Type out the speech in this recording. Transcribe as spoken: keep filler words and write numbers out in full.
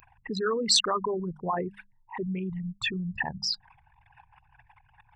His early struggle with life had made him too intense.